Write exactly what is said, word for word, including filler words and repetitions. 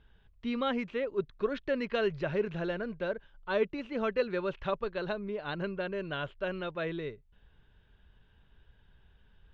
तिमाहीचे उत्कृष्ट निकाल जाहीर झाल्यानंतर आय.टी.सी. हॉटेल व्यवस्थापकाला मी आनंदाने नाचताना पाहिले.